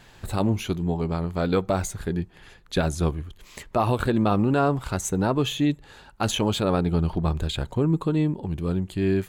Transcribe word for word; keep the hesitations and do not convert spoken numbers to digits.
تموم شد اون موقع برنامه، ولی بحث خیلی جذابی بود. به هر حال خیلی ممنونم، خسته نباشید. از شما شنوندگان خوبم تشکر میکنیم. امیدواریم که